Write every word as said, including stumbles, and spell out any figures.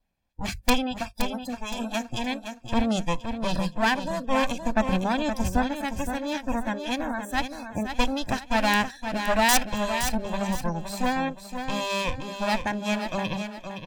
Las técnicas que muchos de ellas tienen permiten el resguardo de este patrimonio que son las artesanías, pero también avanzar en técnicas para mejorar eh, sus niveles de producción, eh, mejorar también eh,